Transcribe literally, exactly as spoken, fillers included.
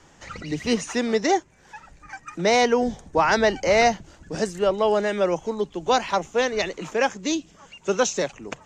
اللي فيه سم ده ماله وعمل ايه، وحسبي الله ونعم الوكيل. التجار حرفيا يعني الفراخ دي ما تقدرش تاكله.